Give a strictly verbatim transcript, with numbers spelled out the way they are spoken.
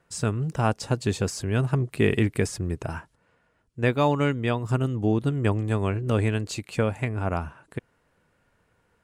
말씀 다 찾으셨으면 함께 읽겠습니다. 내가 오늘 명하는 모든 명령을 너희는 지켜 행하라.